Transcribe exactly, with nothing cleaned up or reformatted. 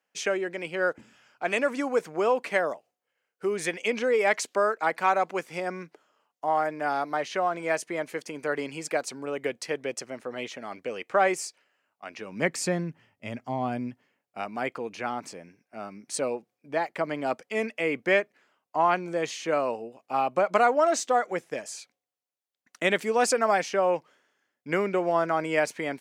Show you're going to hear an interview with Will Carroll, who's an injury expert. I caught up with him on uh, my show on E S P N fifteen thirty, and he's got some really good tidbits of information on Billy Price, on Joe Mixon, and on uh, Michael Johnson. Um, so that coming up in a bit on this show. Uh, but but I want to start with this. And if you listen to my show, noon to one on E S P N